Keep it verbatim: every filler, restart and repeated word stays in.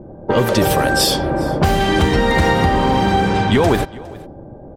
of difference. You're with